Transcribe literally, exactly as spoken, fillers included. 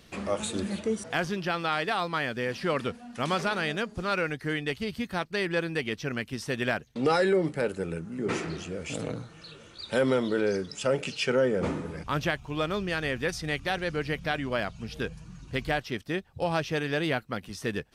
Aksilik. Erzincanlı aile Almanya'da yaşıyordu. Ramazan ayını Pınarönü köyündeki iki katlı evlerinde geçirmek istediler. Naylon perdeler biliyorsunuz ya işte. Ha. Hemen böyle sanki çıra yanı böyle. Ancak kullanılmayan evde sinekler ve böcekler yuva yapmıştı. Peker çifti o haşereleri yakmak istedi.